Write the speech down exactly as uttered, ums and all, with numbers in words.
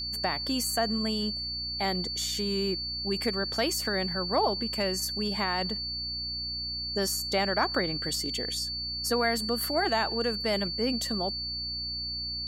back east suddenly, and she we could replace her in her role because we had the standard operating procedures. So whereas before that would have been a big tumult,